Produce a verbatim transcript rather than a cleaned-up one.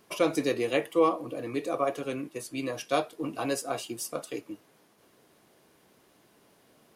Vorstand sind der Direktor und eine Mitarbeiterin des Wiener Stadt- und Landesarchivs vertreten.